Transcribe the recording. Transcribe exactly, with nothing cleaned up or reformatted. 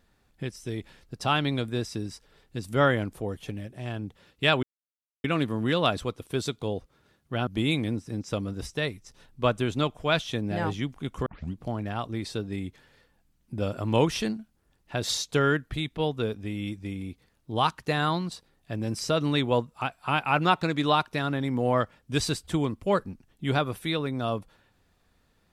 It's the, the timing of this is is very unfortunate. And, yeah, we, we don't even realize what the physical round being in, in some of the states. But there's no question that, no. as you correctly point out, Lisa, the the emotion has stirred people, the the, the lockdowns, and then suddenly, well, I, I, I'm not going to be locked down anymore. This is too important. You have a feeling of